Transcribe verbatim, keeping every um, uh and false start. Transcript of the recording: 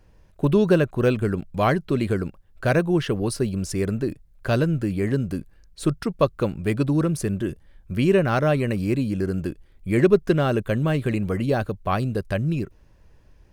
குதூகலக் குரல்களும் வாழ்த்தொலிகளும் கரகோஷ ஓசையும் சேர்ந்து கலந்து எழுந்து சுற்றுப் பக்கம் வெகு தூரம் சென்று வீரநாராயண ஏரியிலிருந்து எழுபத்து நாலு கண்மாய்களின் வழியாகப் பாய்ந்த தண்ணீர்.